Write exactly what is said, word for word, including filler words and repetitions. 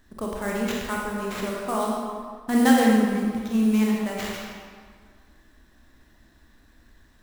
political parties, properly so called, another movement became manifest.